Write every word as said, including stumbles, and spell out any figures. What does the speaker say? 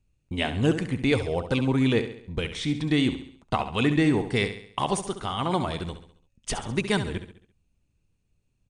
ഞങ്ങൾക്ക് കിട്ടിയ ഹോട്ടൽ മുറിയിലെ ബെഡ്ഷീറ്റിന്റെയും ടവലിന്റെയും ഒക്കെ അവസ്ഥ കാണണമായിരുന്നു. ഛർദ്ദിക്കാൻ വരും.